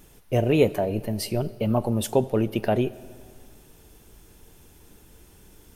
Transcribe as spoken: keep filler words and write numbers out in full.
Errieta egiten zion emakumezko politikari.